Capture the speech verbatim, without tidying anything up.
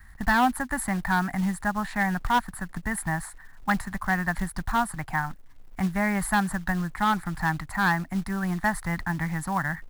The balance of this income and his double share in the profits of the business went to the credit of his deposit account, and various sums have been withdrawn from time to time and duly invested under his order.